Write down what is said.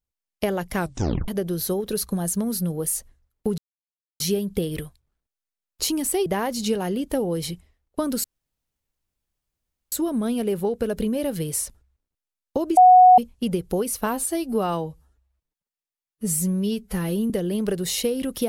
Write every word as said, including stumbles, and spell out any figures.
Ela cata dos outros com as mãos nuas, o dia inteiro. Tinha-se a idade de Lalita hoje, quando sua mãe a levou pela primeira vez. Observe e depois faça igual. Smita ainda lembra do cheiro que